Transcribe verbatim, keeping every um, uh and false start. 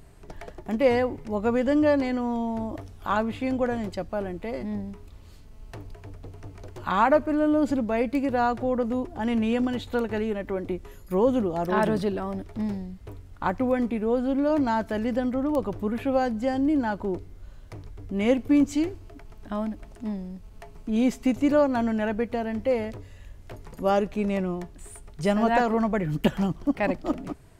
అంటే ఒక విధంగా నేను ఆ విషయం కూడా నేను చెప్పాలంటే ఆడపిల్లలు అసలు బయటికి రాకూడదు అనే నియమనిష్టలు కలిగినటువంటి రోజులు ఆ రోజుల్లో. అవును, అటువంటి రోజుల్లో నా తల్లిదండ్రులు ఒక పురుషవాద్యాన్ని నాకు నేర్పించి అవును ఈ స్థితిలో నన్ను నిలబెట్టారంటే వారికి నేను జన్మతా రుణపడి ఉంటాను. కరెక్ట్.